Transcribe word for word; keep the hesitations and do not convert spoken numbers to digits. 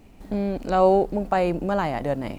อืมแล้วมึงไปเมื่อไหร่อ่ะเดือนไหน